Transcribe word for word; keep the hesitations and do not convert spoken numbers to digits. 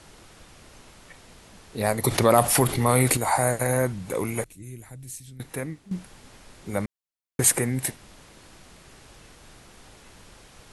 يعني كنت بلعب فورتنايت لحد اقول لك ايه، لحد السيزون الثامن لما بس كانت